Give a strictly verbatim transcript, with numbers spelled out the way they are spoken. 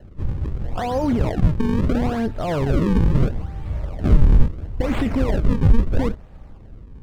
Oh yeah. Oh. Basically.